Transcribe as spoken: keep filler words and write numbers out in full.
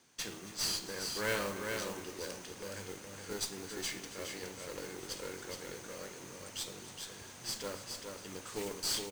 Now Brown was on to that. I have a person in the fishery department, a young fellow who was photocopying and writing some stuff in the courts.